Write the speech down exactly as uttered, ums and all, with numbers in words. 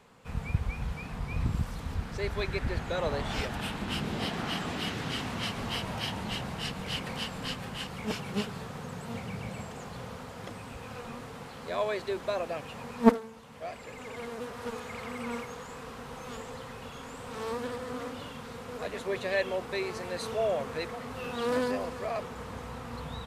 See if we can get this better this year. You always do better, don't you? Try to. I just wish I had more bees in this swarm, people. That's the only problem.